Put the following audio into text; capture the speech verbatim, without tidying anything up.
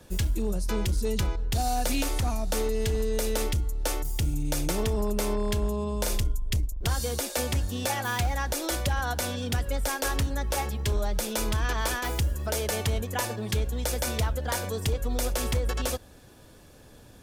e o resto você já deve saber. Que rolou. Logo eu descobri que ela era do job, mas pensa na mina que é de boa demais. Falei, bebê, me trata de um jeito especial, que eu trato você como uma princesa que você...